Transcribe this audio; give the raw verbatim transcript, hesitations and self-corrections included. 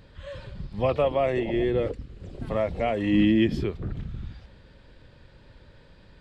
Bota a barrigueira pra cá, isso.